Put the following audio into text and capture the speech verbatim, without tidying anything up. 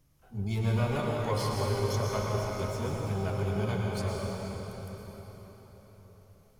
Viene dada por su valiosa participación en la Primera Cruzada.